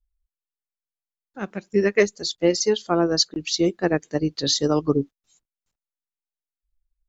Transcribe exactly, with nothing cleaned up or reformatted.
A partir d'aquesta espècie es fa la descripció i caracterització del grup.